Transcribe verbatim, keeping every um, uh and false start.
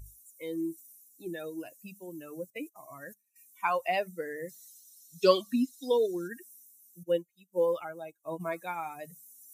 and, you know, let people know what they are. However, don't be floored when people are like, oh my God,